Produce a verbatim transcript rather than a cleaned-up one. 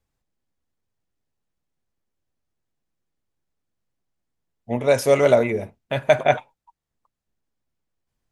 Un resuelve la vida.